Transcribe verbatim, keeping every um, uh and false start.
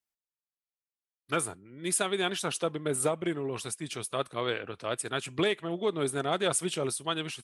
ne znam, nisam vidio ništa šta bi me zabrinulo što se tiče ostatka ove rotacije. Znači, Blake me ugodno iznenadio, a svičali su manje više